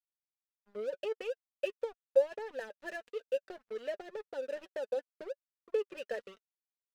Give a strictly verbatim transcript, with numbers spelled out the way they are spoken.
ମୁଁ ଏବେ ଏକ ବଡ଼ ଲାଭ ରଖି ଏକ ମୂଲ୍ୟବାନ ସଂଗୃହୀତ ବସ୍ତୁ ବିକ୍ରି କଲି।